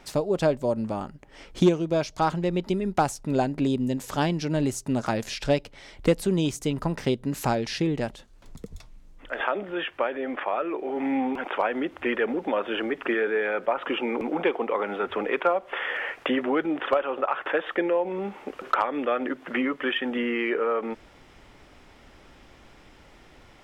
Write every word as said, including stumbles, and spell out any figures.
verurteilt worden waren. Hierüber sprachen wir mit dem im Baskenland lebenden freien Journalisten Ralf Streck, der zunächst den konkreten Fall schildert. Es handelt sich bei dem Fall um zwei Mitglieder, mutmaßliche Mitglieder der baskischen Untergrundorganisation E T A. Die wurden zweitausendacht festgenommen, kamen dann wie üblich in die ähm